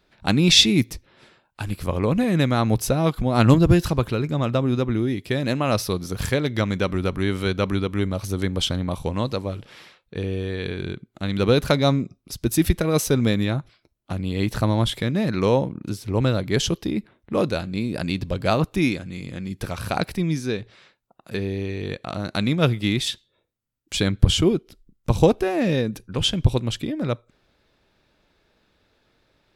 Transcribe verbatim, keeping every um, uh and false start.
אני אישית, אני כבר לא נהנה מהמוצר, כמו, אני לא מדבר איתך בכללי גם על דאבליו דאבליו אי, כן? אין מה לעשות, זה חלק גם מ-דאבליו דאבליו אי ו-דאבליו דאבליו אי מאכזבים בשנים האחרונות, אבל אה, אני מדבר איתך גם ספציפית על רסלמניה, אני אהיה איתך ממש כנה, לא, זה לא מרגש אותי, לא יודע, אני, אני התבגרתי, אני, אני התרחקתי מזה, אה, אני מרגיש שהם פשוט, פחות, אה, לא שהם פחות משקיעים, אלא